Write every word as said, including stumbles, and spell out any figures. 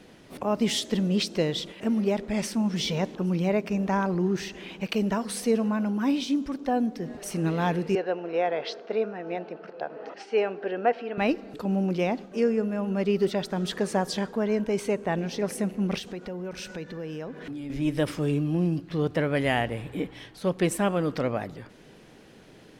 Ódios extremistas. A mulher parece um objeto. A mulher é quem dá à luz, é quem dá ao ser humano mais importante. Assinalar o Dia da Mulher é extremamente importante. Sempre me afirmei como mulher. Eu e o meu marido já estamos casados há quarenta e sete anos. Ele sempre me respeitou, eu respeito a ele. A minha vida foi muito a trabalhar. Só pensava no trabalho.